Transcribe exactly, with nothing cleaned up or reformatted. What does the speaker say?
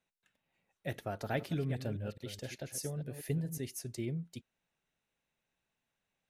Etwa drei Kilometer nördlich der Station befindet sich zudem die